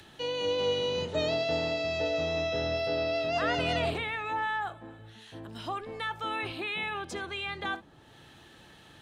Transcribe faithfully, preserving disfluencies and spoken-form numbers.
I need a hero. I'm holding out for a hero till the end of